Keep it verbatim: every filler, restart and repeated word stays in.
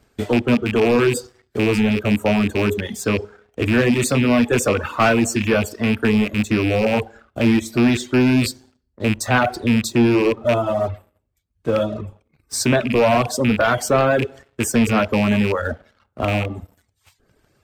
open up the doors, it wasn't going to come falling towards me. So if you're going to do something like this, I would highly suggest anchoring it into your wall. I used three screws and tapped into uh, the cement blocks on the backside. This thing's not going anywhere. Um,